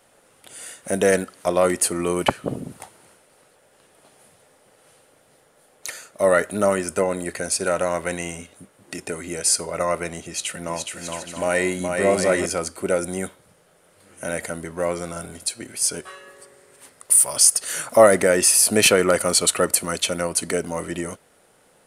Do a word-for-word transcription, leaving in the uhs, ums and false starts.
and then allow it to load. Alright, now it's done. You can see that I don't have any detail here, so I don't have any history now. History now. My, my browser is as good as new, and I can be browsing and it will be safe. Fast. Alright guys, make sure you like and subscribe to my channel to get more video.